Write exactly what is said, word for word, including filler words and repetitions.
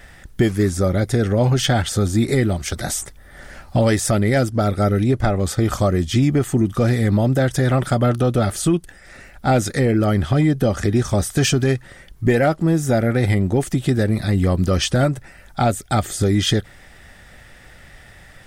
به وزارت راه و شهرسازی اعلام شده است. آقای صانعی از برقراری پروازهای خارجی به فرودگاه امام در تهران خبر داد و افزود از ایرلاین های داخلی خواسته شده به رغم ضرر هنگفتی که در این ایام داشتند از افزایش